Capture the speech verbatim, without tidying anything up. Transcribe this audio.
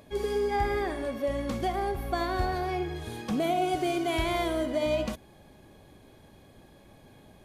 Love and they're fine. Maybe now they